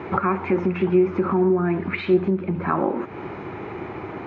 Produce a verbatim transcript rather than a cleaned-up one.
Lacoste has introduced a home line of sheeting and towels.